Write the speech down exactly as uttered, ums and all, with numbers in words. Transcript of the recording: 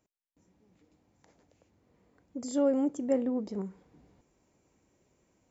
джой мы тебя любим